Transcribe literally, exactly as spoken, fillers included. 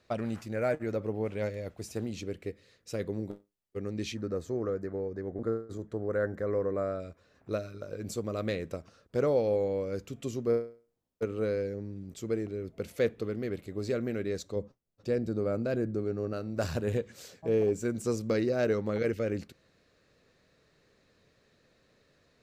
fare un itinerario da proporre a, a questi amici, perché sai, comunque non decido da solo e devo, devo comunque sottoporre anche a loro la, la- la- insomma, la meta. Però è tutto super, eh, um, super perfetto per me, perché così almeno riesco effettivamente dove andare e dove non andare, eh, senza sbagliare o magari fare il